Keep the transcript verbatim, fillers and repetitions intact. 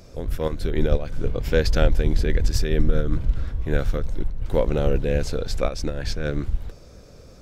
On phone to, you know, like the FaceTime thing, so you get to see him, um, you know, for a quarter of an hour a day, so that's, that's nice. Um,